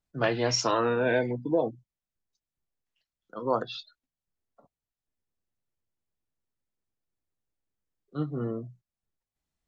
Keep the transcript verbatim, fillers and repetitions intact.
Imagem só é muito bom. Eu gosto. Uhum.